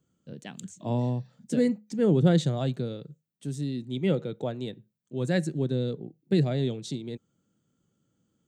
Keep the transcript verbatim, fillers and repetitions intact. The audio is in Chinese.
的这样子。哦，这边这边我突然想到一个，就是里面有一个观念，我在我的被讨厌的勇气里面，